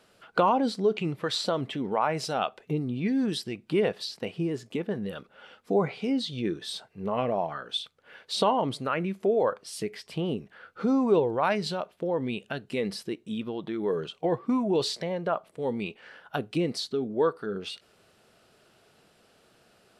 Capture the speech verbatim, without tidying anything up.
God is looking for some to rise up and use the gifts that He has given them for His use, not ours. Psalms ninety-four sixteen, who will rise up for me against the evildoers, or who will stand up for me against the workers?